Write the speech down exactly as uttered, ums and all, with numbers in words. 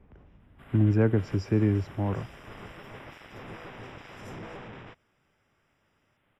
Ниндзяго все серии с моро.